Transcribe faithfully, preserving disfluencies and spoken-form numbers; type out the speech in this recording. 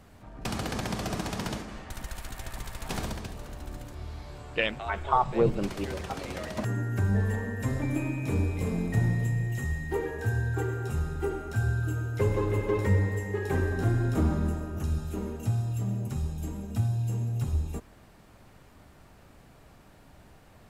Game. My top wisdom people coming here.